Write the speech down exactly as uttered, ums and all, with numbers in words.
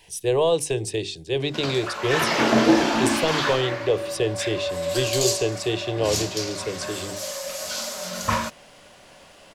They're all sensations. Everything you experience is some kind of sensation, visual sensation, auditory sensation.